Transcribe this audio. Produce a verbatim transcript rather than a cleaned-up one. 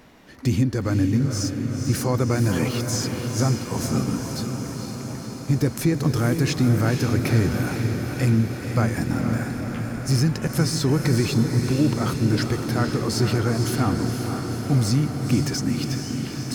Die Hinterbeine links, die Vorderbeine rechts, sandaufwirbelnd. Hinter Pferd und Reiter stehen weitere Kälber, eng beieinander. Sie sind etwas zurückgewichen und beobachten das Spektakel aus sicherer Entfernung. Um sie geht es nicht.